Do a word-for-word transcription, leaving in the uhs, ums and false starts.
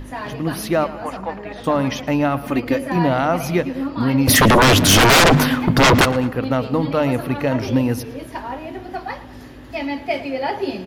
Beneficiado com as competições em África e na Ásia, no início do mês de janeiro, o plantel encarnado não tem africanos nem asiáticos.